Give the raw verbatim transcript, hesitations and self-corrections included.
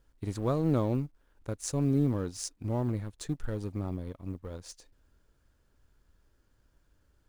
It is well known that some lemurs normally have two pairs of mammae on the breast.